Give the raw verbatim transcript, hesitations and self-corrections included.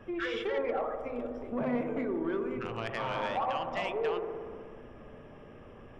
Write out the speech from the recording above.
You should. Wait, I'll see, I'll see. Wait, really? No, wait, wait, wait. Don't take, don't.